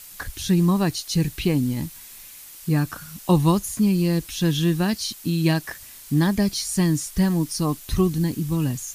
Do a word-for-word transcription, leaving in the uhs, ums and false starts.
przyjmować cierpienie, jak owocnie je przeżywać i jak nadać sens temu, co trudne i bolesne.